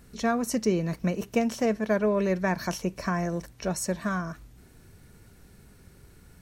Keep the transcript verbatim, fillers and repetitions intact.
Draw at y dyn ac mae ugain llyfr ar ôl i'r ferch allu cael dros yr haf.